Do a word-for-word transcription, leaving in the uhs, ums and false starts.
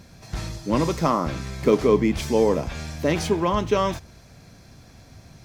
One of a kind, Cocoa Beach, Florida. Thanks for Ron John